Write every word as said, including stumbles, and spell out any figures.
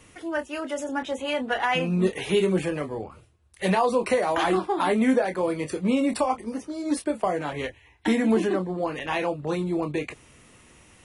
working with you just as much as Hayden, but I... N- Hayden was your number one. And that was okay. I, I, I knew that going into it. Me and you talk, it's me and you spitfire out here. Hayden was your number one, and I don't blame you one bit.